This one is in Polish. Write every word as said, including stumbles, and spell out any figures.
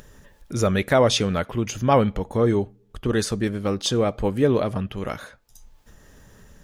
Zamykała się na klucz w małym pokoju, który sobie wywalczyła po wielu awanturach.